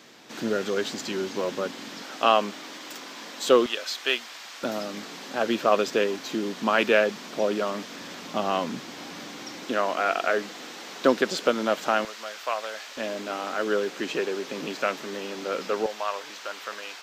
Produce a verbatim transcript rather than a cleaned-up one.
congratulations to you as well, bud. Um, so yes, big um, happy Father's Day to my dad, Paul Young. Um, you know, I, I don't get to spend enough time with my father, and uh, I really appreciate everything he's done for me and the, the role model he's been for me.